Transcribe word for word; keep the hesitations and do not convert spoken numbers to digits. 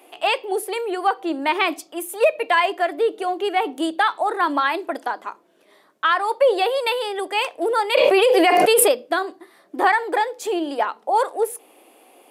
एक मुस्लिम युवक की महज इसलिए पिटाई कर दी क्योंकि वह गीता और रामायण पढ़ता था। आरोपी यही नहीं रुके, उन्होंने पीड़ित व्यक्ति से धर्म ग्रंथ छीन लिया और उस